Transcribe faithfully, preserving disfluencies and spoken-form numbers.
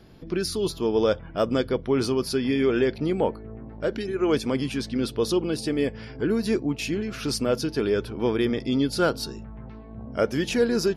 присутствовала, однако пользоваться ею Лек не мог. Оперировать магическими способностями люди учили в шестнадцать лет во время инициации. Отвечали за